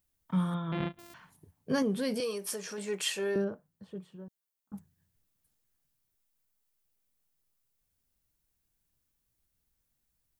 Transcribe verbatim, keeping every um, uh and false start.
啊，那你最近一次出去吃是吃的？